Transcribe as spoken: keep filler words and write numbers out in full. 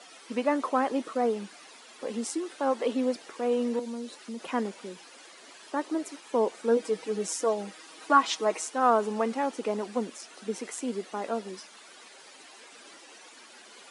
He began quietly praying, but he soon felt that he was praying almost mechanically. Fragments of thought floated through his soul, flashed like stars, and went out again at once to be succeeded by others.